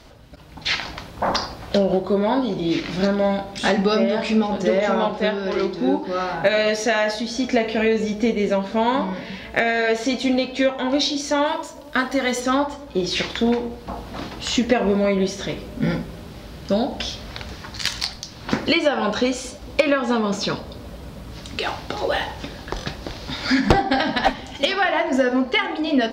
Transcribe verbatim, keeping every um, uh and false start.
On recommande, il est vraiment album super, documentaire, documentaire pour le coup. Deux, euh, ça suscite la curiosité des enfants. Mmh. Euh, c'est une lecture enrichissante, intéressante et surtout superbement illustrée. Mmh. Donc, les inventrices et leurs inventions. Girl power. Et voilà, nous avons terminé notre